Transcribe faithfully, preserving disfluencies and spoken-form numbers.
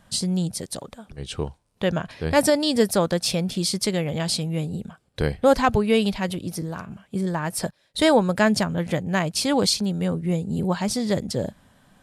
是逆着走的，没错，对吗？对，那这逆着走的前提是这个人要先愿意嘛。对，如果他不愿意，他就一直拉嘛，一直拉扯。所以我们刚刚讲的忍耐，其实我心里没有愿意，我还是忍着